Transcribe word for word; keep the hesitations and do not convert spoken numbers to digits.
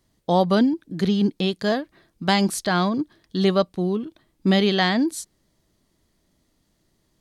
Auburn, Greenacre, Bankstown, Liverpool, Merrylands,